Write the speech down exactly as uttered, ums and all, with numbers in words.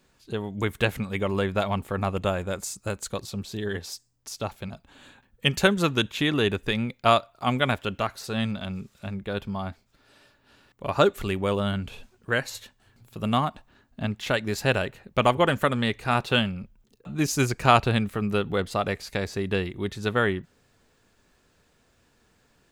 We've definitely got to leave that one for another day. That's That's got some serious stuff in it. In terms of the cheerleader thing, uh, I'm going to have to duck soon and, and go to my, well, hopefully well-earned rest for the night and shake this headache. But I've got in front of me a cartoon. This is a cartoon from the website X K C D, which is a very